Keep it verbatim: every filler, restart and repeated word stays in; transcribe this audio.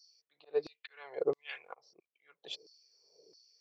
bir gelecek göremiyorum yani aslında yurt dışında.